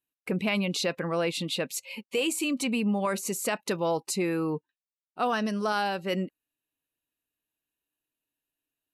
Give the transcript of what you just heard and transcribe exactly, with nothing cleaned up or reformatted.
companionship and relationships, they seem to be more susceptible to, oh, I'm in love. And